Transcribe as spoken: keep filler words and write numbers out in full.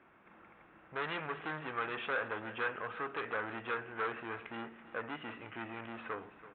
Many Muslims in Malaysia and the region also take their religion very seriously, and this is increasingly so.